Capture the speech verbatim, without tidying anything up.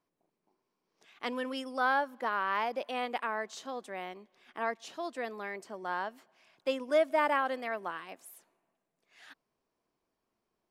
And when we love God and our children, and our children learn to love, they live that out in their lives.